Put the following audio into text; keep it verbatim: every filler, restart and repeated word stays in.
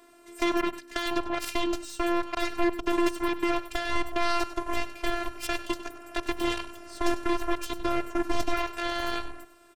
Favorite kind of machine, so I hope those will be okay. Well, we can check it again, so please watch it live from the back end.